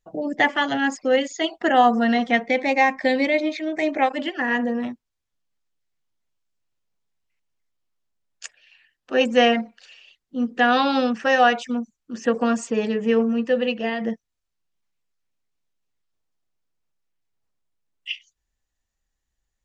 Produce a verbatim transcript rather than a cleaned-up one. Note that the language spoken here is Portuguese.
por estar falando as coisas sem prova, né? Que até pegar a câmera a gente não tem prova de nada, né? Pois é. Então, foi ótimo o seu conselho, viu? Muito obrigada.